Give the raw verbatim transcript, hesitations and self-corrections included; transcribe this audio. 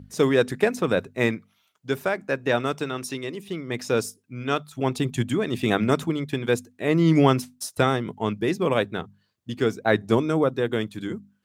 So we had to cancel that. And the fact that they are not announcing anything makes us not wanting to do anything. I'm not willing to invest anyone's time on baseball right now because I don't know what they're going to do.